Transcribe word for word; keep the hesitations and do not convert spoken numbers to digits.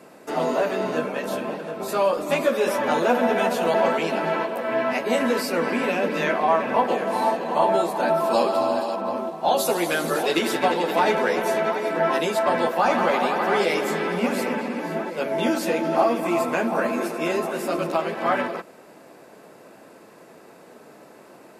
eleven dimensional. So think of this eleven dimensional arena. And in this arena, there are bubbles. Bubbles that float. Also remember that each bubble vibrates. And each bubble vibrating creates music. The music of these membranes is the subatomic particle.